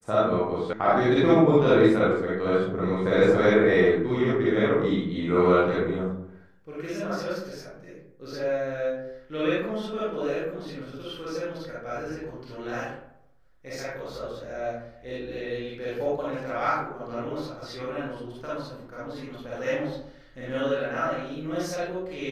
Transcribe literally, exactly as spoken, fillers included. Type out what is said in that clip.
Exacto, pues ah, yo tengo un punto de vista respecto a eso, pero me gustaría saber eh, el tuyo primero y, y luego darte el mío. porque es demasiado estresante. O sea, lo ven como un superpoder, como si nosotros fuésemos capaces de controlar esa cosa. O sea, el, el hiperfoco en el trabajo, cuando algo nos apasiona, nos gusta, nos enfocamos y nos perdemos en medio de la nada. Y no es algo que